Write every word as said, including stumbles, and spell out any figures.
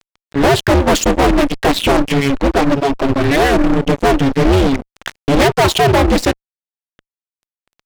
Lorsque nous recevons une invitation du gouvernement congolais, nous devons devenir. Il est question donc de cette